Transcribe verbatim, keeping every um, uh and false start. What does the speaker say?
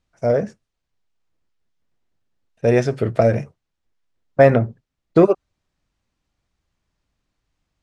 ¿sabes? Sería súper padre. Bueno, tú,